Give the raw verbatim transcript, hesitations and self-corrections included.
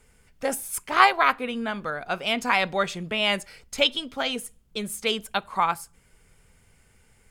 The skyrocketing number of anti-abortion bans taking place in states across